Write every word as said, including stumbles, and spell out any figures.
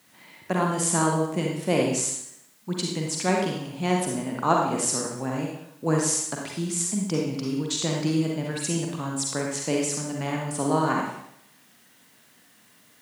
But on the sallow, thin face, which had been strikingly handsome in an obvious sort of way, was a peace and dignity which Dundee had never seen upon Sprague's face when the man was alive.